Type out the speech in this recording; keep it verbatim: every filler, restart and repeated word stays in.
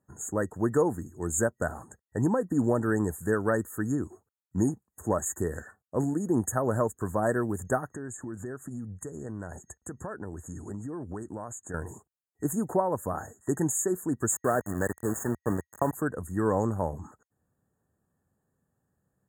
like Wegovy or Zepbound, and you might be wondering if they're right for you. Meet PlushCare, a leading telehealth provider with doctors who are there for you day and night to partner with you in your weight loss journey. If you qualify, they can safely prescribe you medication from the comfort of your own home.